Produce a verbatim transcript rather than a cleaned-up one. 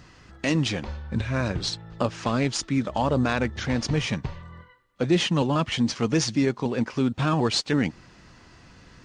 engine, and has a five-speed automatic transmission. Additional options for this vehicle include power steering,